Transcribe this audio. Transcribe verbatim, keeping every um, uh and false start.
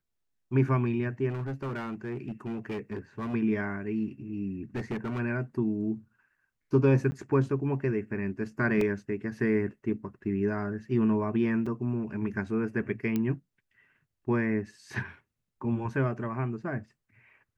Mi familia tiene un restaurante y como que es familiar y, y de cierta manera tú, tú te ves expuesto como que a diferentes tareas que hay que hacer, tipo actividades, y uno va viendo como, en mi caso desde pequeño, pues cómo se va trabajando, ¿sabes?